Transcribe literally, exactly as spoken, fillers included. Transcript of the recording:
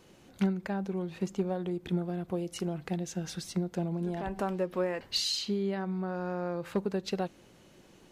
în cadrul Festivalului Primăvara Poeților, care s-a susținut în România. Canton de poet. Și am uh, făcut acela